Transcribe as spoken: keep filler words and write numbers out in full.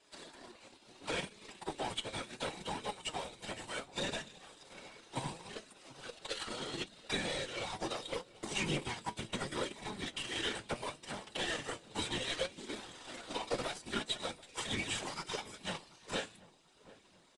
네, 뭐 저는 일단 운동을 너무 좋아하는 편이고요. 네네. 어, 그 입대를 하고 나서 부모님하고 대표님과 일본 일기를 했던 것 같아요. 네. 무슨 얘기냐면 아까도 말씀드렸지만 군인 휴가가 나거든요. 네.